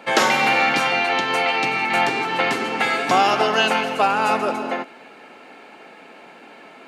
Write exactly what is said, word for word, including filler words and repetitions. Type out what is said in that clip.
Father and Father.